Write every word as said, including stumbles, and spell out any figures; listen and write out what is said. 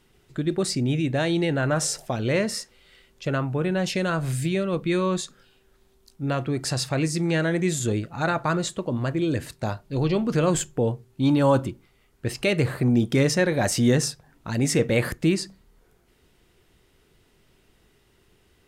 Και ότι υποσυνείδητα είναι να είναι ασφαλές και να μπορεί να έχει ένα βίο ο οποίος να του εξασφαλίζει μια άνετη ζωή. Άρα πάμε στο κομμάτι λεφτά. Εγώ και που θέλω να σου πω είναι ότι παιδιά οι τεχνικές εργασίες, αν είσαι παίχτης,